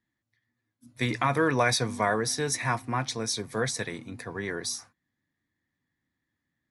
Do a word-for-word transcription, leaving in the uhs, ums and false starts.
The other lesser viruses have much less diversity in carriers.